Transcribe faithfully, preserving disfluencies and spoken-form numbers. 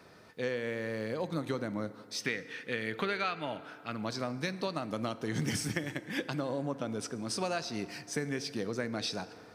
えー、多くの兄弟もして、えー、これがもうあの町田の伝統なんだなというんですねあの思ったんですけども、素晴らしい洗礼式がございました。